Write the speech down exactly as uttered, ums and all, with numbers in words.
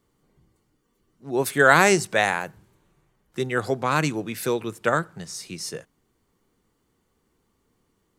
Well, if your eye is bad, then your whole body will be filled with darkness, he said.